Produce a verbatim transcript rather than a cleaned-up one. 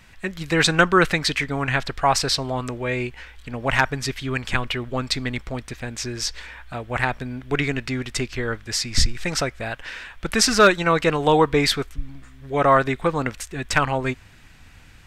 And there's a number of things that you're going to have to process along the way. You know, what happens if you encounter one too many point defenses? Uh, what happen? What are you going to do to take care of the C C? Things like that. But this is a, you know, again, a lower base with what are the equivalent of uh, Town Hall eight.